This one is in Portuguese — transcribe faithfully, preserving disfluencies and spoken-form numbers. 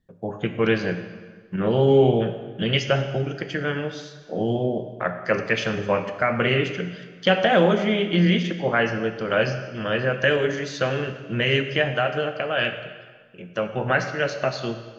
Porque, por exemplo, no, no início da República tivemos o, aquela questão do voto de cabresto, que até hoje existe currais eleitorais, mas até hoje são meio que herdados daquela época. Então, por mais que já se passou